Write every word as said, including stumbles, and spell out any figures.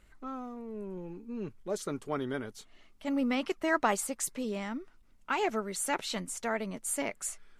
Oh, mm, less than twenty minutes. Can we make it there by six p.m.? I have a reception starting at six.